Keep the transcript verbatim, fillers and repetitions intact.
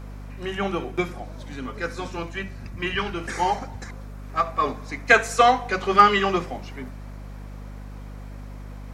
millions d'euros, de francs, excusez-moi, quatre cent soixante-huit millions de francs. Ah, pardon, c'est quatre cent quatre-vingts millions de francs. Je fais...